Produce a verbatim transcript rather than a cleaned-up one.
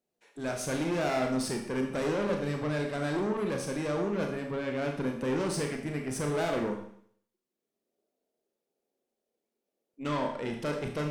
La salida, no sé, treinta y dos la tenés que poner al canal uno y la salida uno la tenés que poner al canal treinta y dos, o sea que tiene que ser largo. No, está, están